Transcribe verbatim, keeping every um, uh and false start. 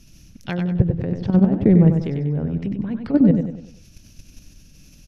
I remember the first time I drew my steering wheel, you think, my goodness,